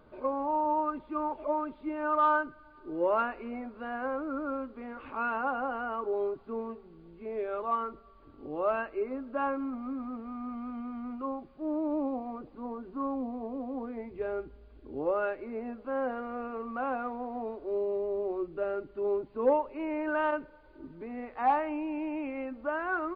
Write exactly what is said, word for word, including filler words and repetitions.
حشرت وإذا البحار سجرت وإذا النفوس زوجت وإذا الموءودة سئلت بأي ذنب